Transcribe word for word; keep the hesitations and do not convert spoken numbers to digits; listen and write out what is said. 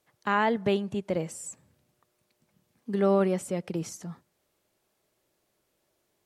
al veintitrés. Gloria sea Cristo.